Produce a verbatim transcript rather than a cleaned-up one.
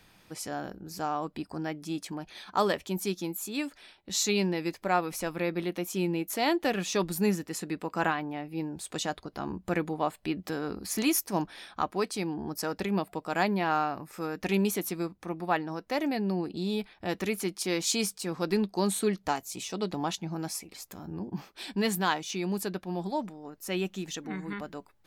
за опіку над дітьми. Але в кінці кінців Шин відправився в реабілітаційний центр, щоб знизити собі покарання. Він спочатку там перебував під слідством, а потім це отримав покарання в три місяці випробувального терміну і тридцять шість годин консультацій щодо домашнього насильства. Ну, не знаю, чи йому це допомогло, бо це який вже був угу. випадок.